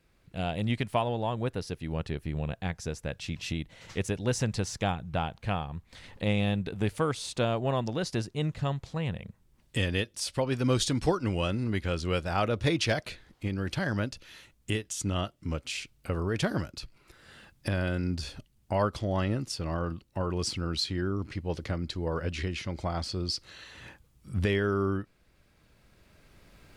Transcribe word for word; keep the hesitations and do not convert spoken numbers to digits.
Uh, and you can follow along with us if you want to, if you want to access that cheat sheet. It's at listen to scott dot com. And the first uh, one on the list is income planning. And it's probably the most important one because without a paycheck in retirement, it's not much of a retirement. And our clients and our, our listeners here, people that come to our educational classes, they're